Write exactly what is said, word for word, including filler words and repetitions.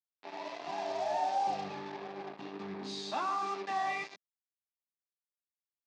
Someday